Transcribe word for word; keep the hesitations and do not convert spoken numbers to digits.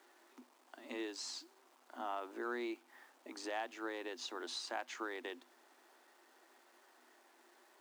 is uh, very exaggerated, sort of saturated